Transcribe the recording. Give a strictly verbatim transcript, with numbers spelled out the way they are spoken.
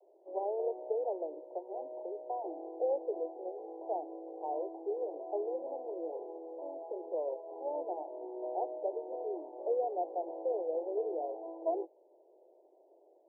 Wireless data link to hands-free phone. Air conditioning, truck, power steering, aluminum wheels, cruise control, floor mat, F W D, A M F M stereo radio.